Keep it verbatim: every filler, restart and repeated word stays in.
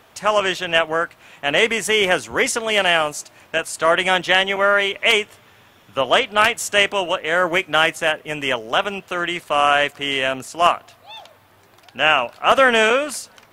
television network, and A B C has recently announced that starting on January eighth, the late night staple will air weeknights at in the eleven thirty-five p m slot. Now, other news.